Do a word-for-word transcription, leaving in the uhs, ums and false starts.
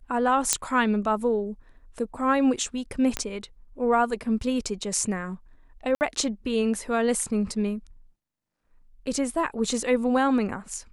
Our last crime above all, the crime which we committed, or rather completed just now, O wretched beings who are listening to me. It is that which is overwhelming us,